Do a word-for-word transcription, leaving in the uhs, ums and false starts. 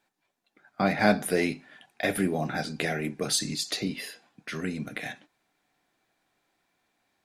I had the "everyone has Gary Bussey's teeth" dream again.